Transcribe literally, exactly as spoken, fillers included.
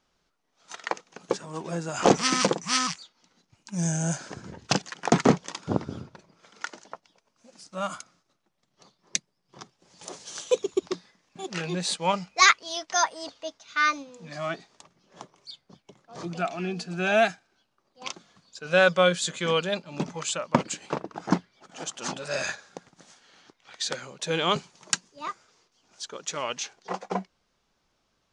Let's have a look, where's that? Uh, what's that? And then this one. That you got your big hand. Yeah, right. Plug that one into there. Yeah. So they're both secured in, and we'll push that battery just under there. Like so. We'll turn it on. Yeah. It's got a charge.